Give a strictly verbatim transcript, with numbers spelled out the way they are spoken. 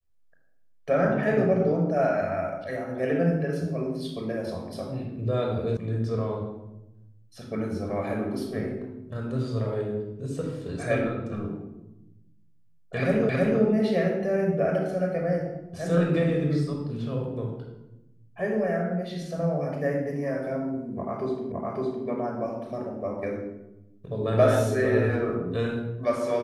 تمام، حلو برضو. وانت يعني غالبا انت لسه مخلص كلية يا صاحبي، صح؟ م، لا لا، كلية زراعة. لسه في كلية زراعة، حلو. قسم م، ايه؟ هندسة زراعية، لسه في سنة حلو. تالتة. أنا حلو حلو، ماشي. يعني انت بقالك سنة كمان. السنة حلو، الجاية دي جميل جدا. بالظبط إن شاء الله. حلو يا عم، ماشي السنة وهتلاقي الدنيا فاهم هتظبط هتظبط بقى معاك، بقى تتخرج بقى وكده. والله معايا بس ربنا. آه، بس